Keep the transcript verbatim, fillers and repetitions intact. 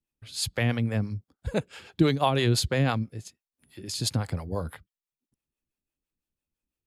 spamming them, doing audio spam, it's, it's just not going to work.